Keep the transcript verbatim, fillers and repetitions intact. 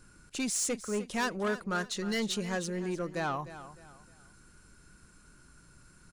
She's sickly, can't work much, and then she has her little gal.